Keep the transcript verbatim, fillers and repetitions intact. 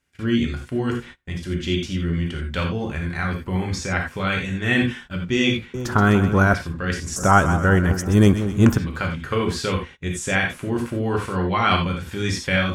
three in the fourth, thanks to a J T Realmuto double and an Alec Boehm sac fly, and then a big tying blast from Bryson Stott in the very next inning into McCovey Cove. So it sat four four for a while, but the Phillies failed